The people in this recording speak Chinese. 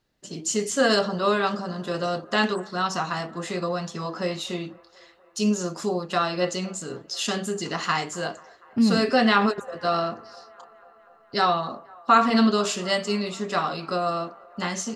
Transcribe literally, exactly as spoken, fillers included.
题。其次，很多人可能觉得单独抚养小孩不是一个问题，我可以去精子库找一个精子生自己的孩子，所以嗯更加会觉得要花费那么多时间精力去找一个男性